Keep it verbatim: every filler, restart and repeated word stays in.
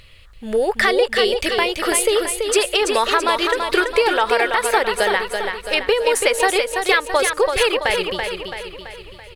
ମୁଁ ଖାଲି ଏଇଥିପାଇଁ ଖୁସି ଯେ ଏ ମହାମାରୀର ତୃତୀୟ ଲହରଟା ସରିଗଲା। ଏବେ ମୁଁ ଶେଷରେ କ୍ୟାମ୍ପସକୁ ଫେରି ପାରିବି।